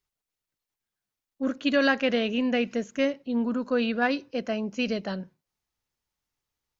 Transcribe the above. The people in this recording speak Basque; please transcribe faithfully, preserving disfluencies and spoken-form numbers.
Ur-kirolak ere egin daitezke inguruko ibai eta aintziretan.